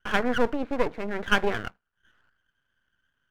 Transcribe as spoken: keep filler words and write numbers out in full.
还是说必须得全程插电了？